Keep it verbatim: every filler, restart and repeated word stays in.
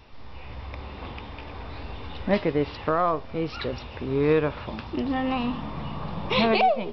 Look at this frog. He's just beautiful. Isn't he? How do you think?